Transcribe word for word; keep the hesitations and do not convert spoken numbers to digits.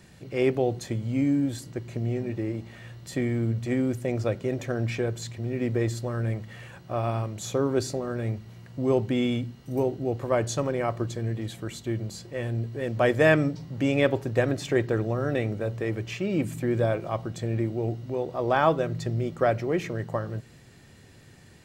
able to use the community to do things like internships, community-based learning, um, service learning, will be will will provide so many opportunities for students, and and by them being able to demonstrate their learning that they've achieved through that opportunity will will allow them to meet graduation requirements.